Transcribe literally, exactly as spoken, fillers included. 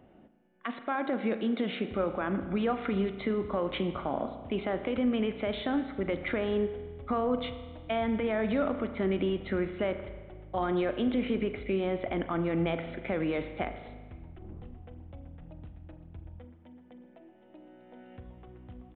As part of your internship program, we offer you two coaching calls. These are thirty-minute sessions with a trained coach, and they are your opportunity to reflect on your internship experience and on your next career steps.